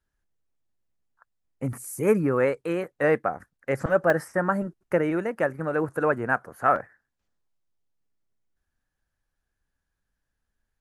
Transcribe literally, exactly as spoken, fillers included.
En serio, eh, eh, epa, eso me parece más increíble que a alguien no le guste el vallenato, ¿sabes?